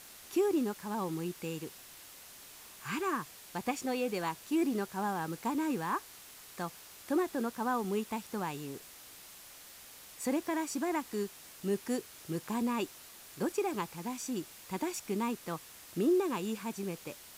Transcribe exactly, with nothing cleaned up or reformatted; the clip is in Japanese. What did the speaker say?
きゅうりの皮を剥いている。あら、私の家ではきゅうりの皮は剥かないわとトマトの皮を剥いた人は言う。それからしばらく剥く剥かないどちらが正しい正しくないとみんなが言い始めて